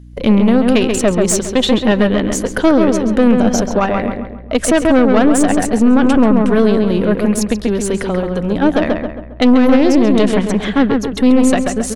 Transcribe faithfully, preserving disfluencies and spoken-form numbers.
In no case have we sufficient evidence that colors have been thus acquired, except where one sex is much more brilliantly or conspicuously colored than the other, and where there is no difference in habits between the sexes,